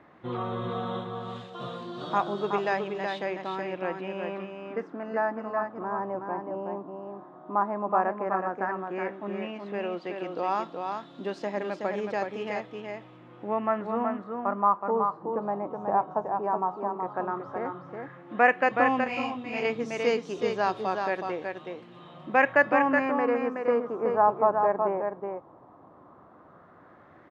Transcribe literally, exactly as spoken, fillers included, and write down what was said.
अऊज़ु बिल्लाहि मिनश शैतानिर रजीम। बिस्मिल्लाहिर रहमानिर रहीम। माह मुबारक रमज़ान के उन्नीसवें रोज़े की दुआ जो सहर में पढ़ी जाती है वो मंज़ूम और माखूज़ जो मैंने इसे अख़ज़ किया मासूम के कलाम से, बरकतों में मेरे हिस्से की इजाफ़ा कर दे, बरकतों में मेरे हिस्से की इजाफ़ा कर दे।